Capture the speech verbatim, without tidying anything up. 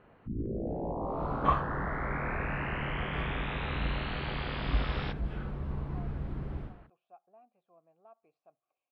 Länsi-Suomen Lapissa